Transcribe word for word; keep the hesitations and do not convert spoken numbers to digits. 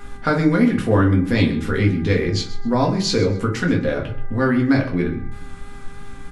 Having waited for him in vain for eighty days, Raleigh sailed for Trinidad, where he met Whiddon.